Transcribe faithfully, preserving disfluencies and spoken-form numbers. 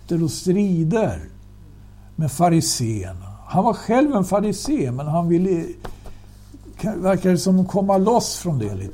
och strider med fariséerna. Han var själv en farisé, men han ville, verkar som komma loss från det lite